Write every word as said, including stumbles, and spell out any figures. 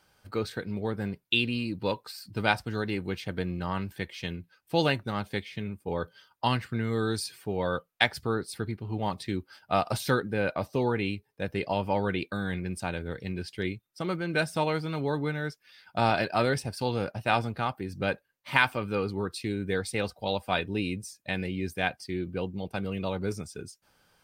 Ghost written more than eighty books, the vast majority of which have been nonfiction, full-length nonfiction for entrepreneurs, for experts, for people who want to uh, assert the authority that they all have already earned inside of their industry. Some have been bestsellers and award winners, uh, and others have sold a, a thousand copies, but half of those were to their sales qualified leads, and they used that to build multi-million dollar businesses.